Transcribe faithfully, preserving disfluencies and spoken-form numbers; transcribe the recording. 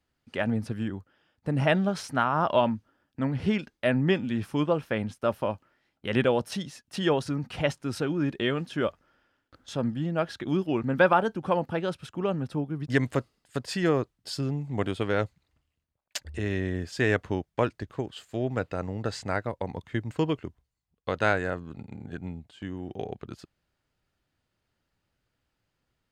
gerne vil interviewe, den handler snarere om nogle helt almindelige fodboldfans, der for ja, lidt over ti år siden kastede sig ud i et eventyr, som vi nok skal udrulle. Men hvad var det, du kom og prikkede os på skulderen med, Toge? Vi... Jamen, for, for ti år siden, må det jo så være, øh, ser jeg på bold punktum d k's forum, at der er nogen, der snakker om at købe en fodboldklub. Og der er jeg nitten tyve år på det tid.